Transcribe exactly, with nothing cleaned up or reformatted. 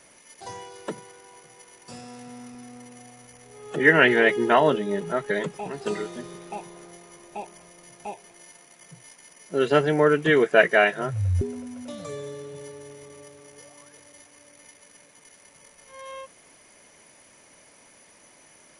You're not even acknowledging it. Okay, that's interesting. There's nothing more to do with that guy, huh?